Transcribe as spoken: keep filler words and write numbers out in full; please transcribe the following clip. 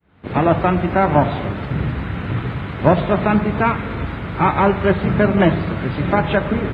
alla santità vostra. Vostra santità ha altresì permesso che si faccia qui